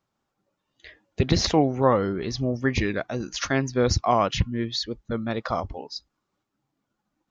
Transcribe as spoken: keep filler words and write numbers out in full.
The distal row is more rigid as its transverse arch moves with the metacarpals.